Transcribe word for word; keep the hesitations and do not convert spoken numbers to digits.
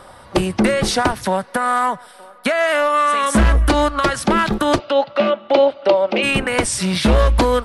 Me deixa fortão, yeah, eu amo. Sem santo nós mato do campo, tome nesse jogo.